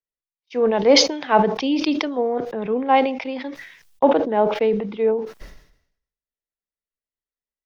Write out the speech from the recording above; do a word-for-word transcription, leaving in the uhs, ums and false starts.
Sjoernalisten hawwe tiisdeitemoarn in rûnleiding krigen op it melkfeebedriuw.